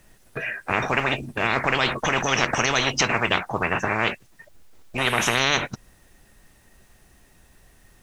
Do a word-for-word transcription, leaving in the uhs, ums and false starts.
あ、これも、あ、これは、これごめんなさい。これは言っちゃダメだ。ごめんなさい。言えません。